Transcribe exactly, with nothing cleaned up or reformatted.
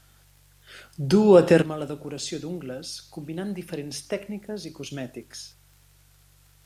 Duu a terme la decoració d'ungles combinant diferents tècniques i cosmètics.